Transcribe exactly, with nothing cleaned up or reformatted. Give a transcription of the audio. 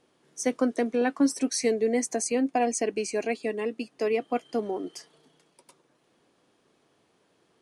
Se contempla la construcción de una estación para el servicio regional Victoria-Puerto Montt.